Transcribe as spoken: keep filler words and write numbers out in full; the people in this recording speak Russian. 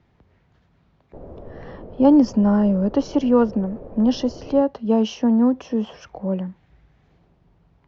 я не знаю это серьезно мне шесть лет я еще не учусь в школе